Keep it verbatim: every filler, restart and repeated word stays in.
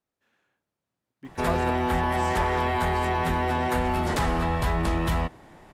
Because of